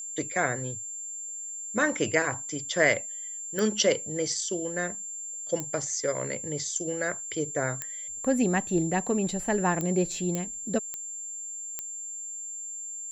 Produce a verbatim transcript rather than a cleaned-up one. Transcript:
i cani, ma anche i gatti, cioè non c'è nessuna compassione, nessuna pietà. Così Matilda comincia a salvarne decine.